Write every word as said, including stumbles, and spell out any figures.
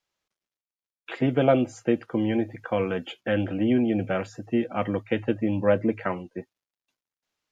Cleveland State Community College and Lehigh University are located in Bradley County.